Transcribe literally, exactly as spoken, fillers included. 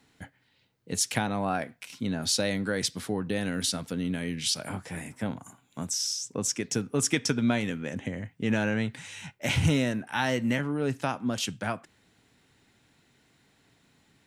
it's kind of like, you know, saying grace before dinner or something. You know, you're just like, okay, come on, let's let's get to let's get to the main event here. You know what I mean? And I had never really thought much about